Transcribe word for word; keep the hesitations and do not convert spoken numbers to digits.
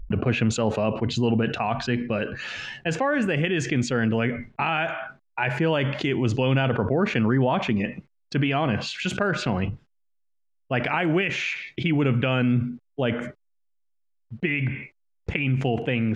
to push himself up, which is a little bit toxic. But as far as the hit is concerned, like I I feel like it was blown out of proportion rewatching it, to be honest, just personally. Like, I wish he would have done like big painful things